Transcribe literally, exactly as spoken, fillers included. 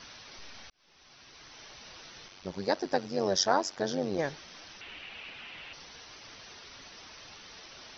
Нахуя ты так делаешь, а? Скажи мне.